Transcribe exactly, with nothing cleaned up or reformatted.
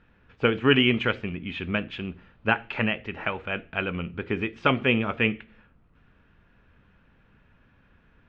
So it's really interesting that you should mention that connected health element, because it's something I think